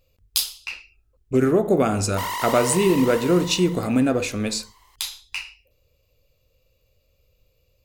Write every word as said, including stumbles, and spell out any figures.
Buri rw'okubanza abazaire nibagira orukiiko hamwe n'abashomesa.